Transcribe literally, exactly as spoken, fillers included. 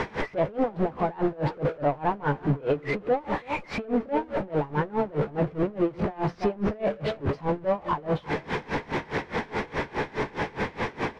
Seguimos mejorando este programa de éxito, siempre de la mano del comercio minorista, siempre escuchando a los